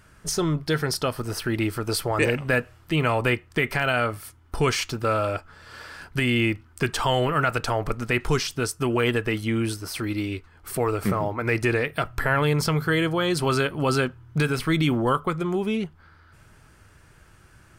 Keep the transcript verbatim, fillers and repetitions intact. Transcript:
some different stuff with the three D for this one. Yeah. That, that you know they they kind of pushed the the the tone, or not the tone, but they pushed this the way that they use the three D for the film, mm-hmm. and they did it apparently in some creative ways. Was it was it did the three D work with the movie?